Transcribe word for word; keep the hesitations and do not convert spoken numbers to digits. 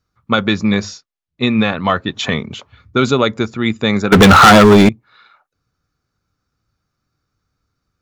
my business in that market change? Those are like the three things that have been highly